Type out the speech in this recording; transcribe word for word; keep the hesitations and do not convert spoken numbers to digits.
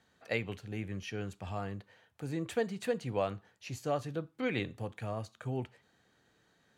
able to leave insurance behind, because in twenty twenty-one she started a brilliant podcast called